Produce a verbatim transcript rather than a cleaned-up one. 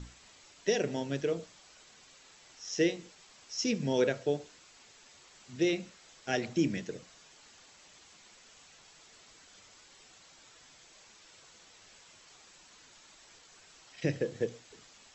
termómetro. C, sismógrafo. D, altímetro.